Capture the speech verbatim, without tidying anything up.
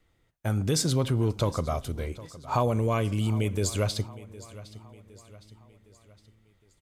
And this is what we will talk about today, how and why Lee made this drastic